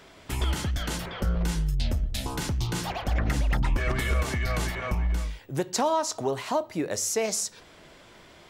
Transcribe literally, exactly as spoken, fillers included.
The task will help you assess